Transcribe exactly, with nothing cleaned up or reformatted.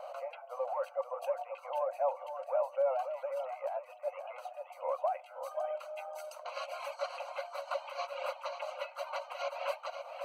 into the work of protecting your health, welfare, and safety, and in many cases, your life. Your life.